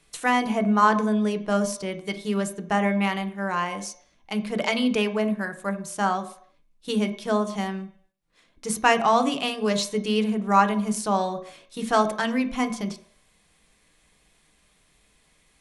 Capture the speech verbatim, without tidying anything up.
His friend had maudlinly boasted that he was the better man in her eyes, and could any day win her for himself. He had killed him. Despite all the anguish the deed had wrought in his soul, he felt unrepentant